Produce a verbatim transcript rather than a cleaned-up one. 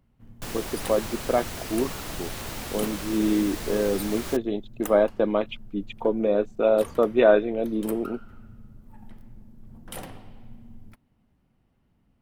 Você pode ir para Cusco, onde é, muita gente que vai até Machu Picchu começa a sua viagem ali no,